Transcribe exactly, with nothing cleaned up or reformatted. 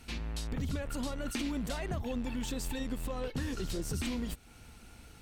Bin ich mehr zu Horn als du in deiner Runde, du scheiß Pflegefall. Ich weiß, dass du mich